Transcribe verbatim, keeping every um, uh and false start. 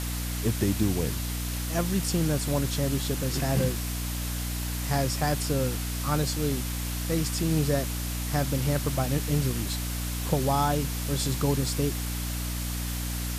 if they do win. Every team that's won a championship has had a has had to honestly face teams that have been hampered by injuries. Kawhi versus Golden State.